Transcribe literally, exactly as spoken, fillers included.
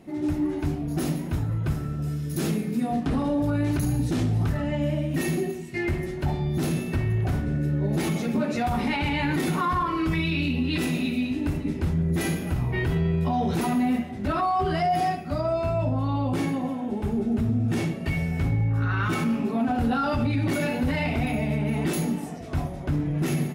If you're going to place, won't you put your hands on me? Oh honey, don't let go. I'm gonna love you at last.